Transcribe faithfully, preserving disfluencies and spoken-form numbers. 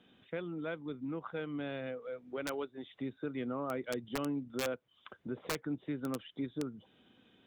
fell in love with Nuchem uh, when I was in Shtisel. You know, I, I joined the, the second season of Shtisel